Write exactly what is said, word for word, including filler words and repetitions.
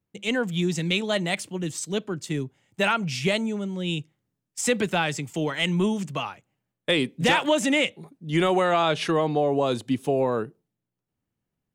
interviews and may let an expletive slip or two that I'm genuinely sympathizing for and moved by. Hey, that John, wasn't it. You know where uh, Sherrone Moore was before